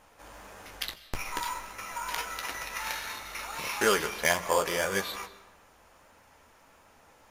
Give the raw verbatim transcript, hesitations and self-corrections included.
Really good sound quality out of this.